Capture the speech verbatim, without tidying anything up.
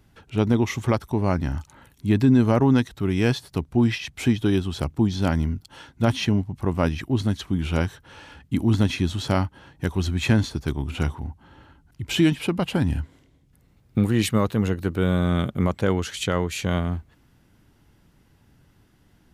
żadnego szufladkowania. Jedyny warunek, który jest, to pójść, przyjść do Jezusa, pójść za Nim, dać się Mu poprowadzić, uznać swój grzech i uznać Jezusa jako zwycięzcę tego grzechu i przyjąć przebaczenie. Mówiliśmy o tym, że gdyby Mateusz chciał się